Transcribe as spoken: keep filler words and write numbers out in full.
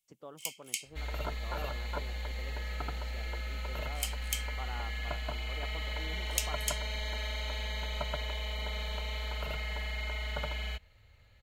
si todos los componentes de una computadora van a tener inteligencia artificial integrada para, para esta mejoría. Porque un ejemplo fácil.